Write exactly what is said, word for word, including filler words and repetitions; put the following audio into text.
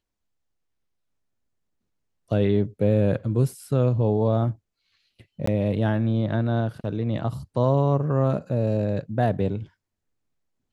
طيب آه، بص هو آه، يعني أنا خليني أختار آه، بابل.